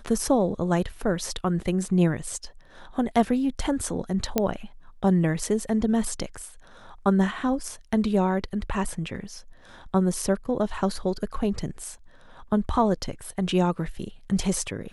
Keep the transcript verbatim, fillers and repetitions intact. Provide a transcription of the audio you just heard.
The soul alight first on things nearest, on every utensil and toy, on nurses and domestics, on the house and yard and passengers, on the circle of household acquaintance, on politics and geography and history.